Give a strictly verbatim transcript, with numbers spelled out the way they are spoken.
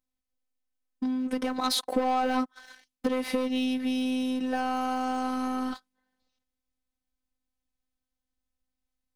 Mm, vediamo a scuola. Preferivi la